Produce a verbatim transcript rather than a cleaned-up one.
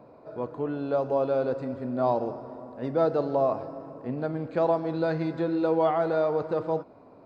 وكل ضلالة في النار. عباد الله، إن من كرم الله جل وعلا وتفضل